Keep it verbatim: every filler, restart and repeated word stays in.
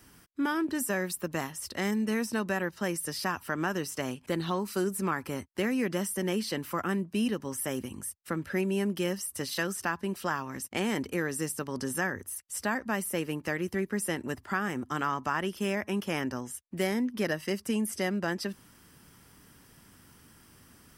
Mom deserves the best, and there's no better place to shop for Mother's Day than Whole Foods Market. They're your destination for unbeatable savings, from premium gifts to show-stopping flowers and irresistible desserts. Start by saving thirty-three percent with Prime on all body care and candles. Then get a fifteen stem bunch of